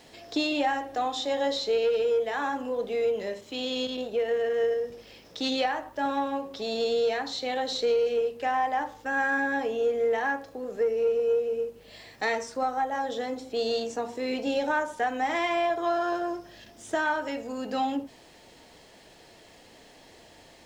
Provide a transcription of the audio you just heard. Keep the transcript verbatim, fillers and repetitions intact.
Qui a tant cherché l'amour d'une fille, qui attend, qui a cherché qu'à la fin il l'a trouvé. Un soir la jeune fille s'en fut dire à sa mère, savez-vous donc